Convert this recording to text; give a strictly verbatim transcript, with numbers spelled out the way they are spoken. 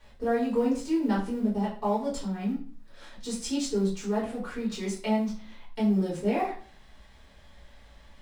But are you going to do nothing but that all the time? Just teach those dreadful creatures and and live there?